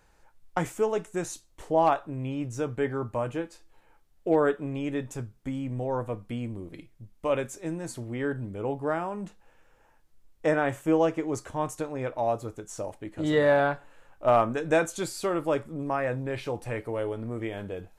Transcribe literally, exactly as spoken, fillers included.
I feel like this plot needs a bigger budget, or it needed to be more of a B movie. But it's in this weird middle ground, and I feel like it was constantly at odds with itself because yeah. of that. Um, th- that's just sort of like my initial takeaway when the movie ended.